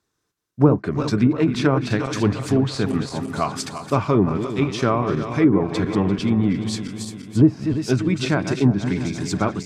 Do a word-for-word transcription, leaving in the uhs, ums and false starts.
Welcome, Welcome to the H R Tech twenty-four seven podcast, the home of H R and payroll technology news. Listen as we chat to industry leaders about the